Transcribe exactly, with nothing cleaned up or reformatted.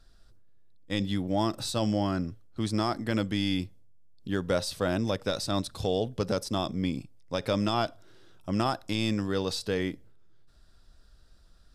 and you want someone who's not going to be your best friend, like that sounds cold, but that's not me. Like I'm not, I'm not in real estate